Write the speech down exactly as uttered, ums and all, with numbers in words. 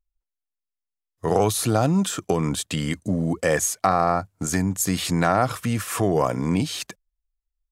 Russland und die U S A sind sich nach wie vor nicht